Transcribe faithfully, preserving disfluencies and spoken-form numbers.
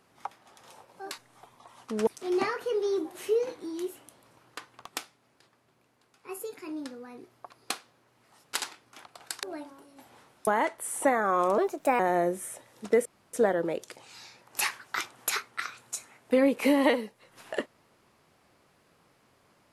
And now it can be two E's. I think I need one. Like this. What sound does this letter make? Very good.